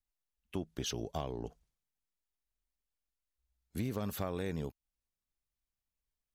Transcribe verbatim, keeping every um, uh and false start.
Tuppisuu Allu. Vivan Falleniu.